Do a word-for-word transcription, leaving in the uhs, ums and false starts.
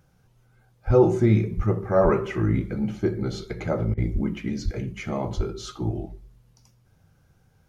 Healthy Preparatory and Fitness Academy which is a charter school.